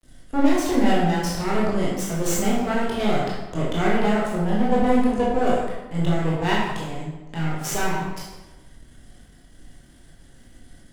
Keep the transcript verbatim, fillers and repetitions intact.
For Master Meadow Mouse caught a glimpse of a snake-like head that darted out from under the bank of the brook and darted back again, out of sight.